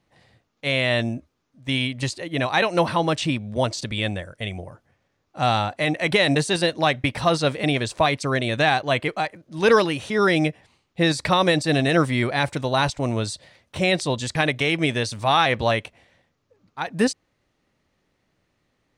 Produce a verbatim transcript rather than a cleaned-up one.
and the just, you know, I don't know how much he wants to be in there anymore. Uh, and again, this isn't like because of any of his fights or any of that. Like it, I, literally hearing his comments in an interview after the last one was canceled just kind of gave me this vibe. Like I, this